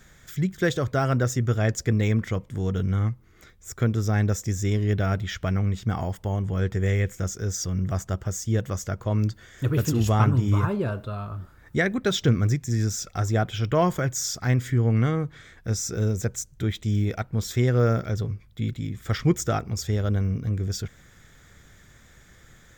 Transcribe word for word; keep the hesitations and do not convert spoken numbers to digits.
Liegt vielleicht auch daran, dass sie bereits genamedroppt wurde, ne? Es könnte sein, dass die Serie da die Spannung nicht mehr aufbauen wollte, wer jetzt das ist und was da passiert, was da kommt. Ja, aber ich Dazu finde, die waren Spannung die war ja da. Ja, gut, das stimmt. Man sieht dieses asiatische Dorf als Einführung, ne? Es äh, setzt durch die Atmosphäre, also die, die verschmutzte Atmosphäre, eine, eine gewisse